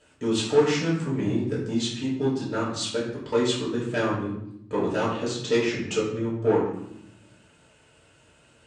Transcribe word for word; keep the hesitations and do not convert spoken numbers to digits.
It was fortunate for me that these people did not inspect the place where they found me, but without hesitation took me on board.